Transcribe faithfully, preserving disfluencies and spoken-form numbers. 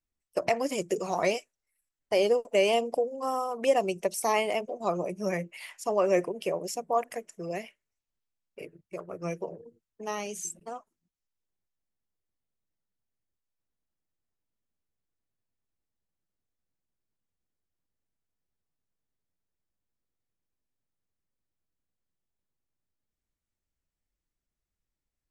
Kiểu em có thể tự hỏi ấy. Tại lúc đấy em cũng ờ, biết là mình tập sai nên em cũng hỏi mọi người. Xong mọi người cũng kiểu support các thứ ấy. Thì kiểu mọi người cũng nice đó.